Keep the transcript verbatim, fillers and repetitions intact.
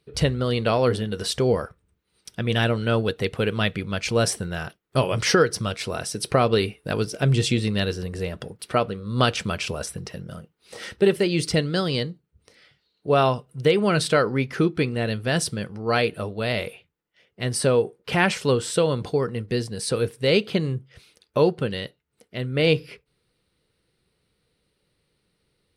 ten million dollars into the store. I mean, I don't know what they put. It might be much less than that. Oh, I'm sure it's much less. It's probably, that was, I'm just using that as an example. It's probably much, much less than ten million. But if they use ten million, well, they want to start recouping that investment right away. And so cash flow is so important in business. So if they can open it and make